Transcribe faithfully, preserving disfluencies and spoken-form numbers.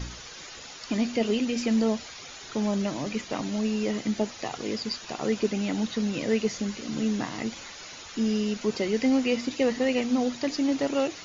en este reel diciendo como no, que estaba muy impactado y asustado y que tenía mucho miedo y que se sentía muy mal. Y pucha, yo tengo que decir que a pesar de que a mí me gusta el cine de terror,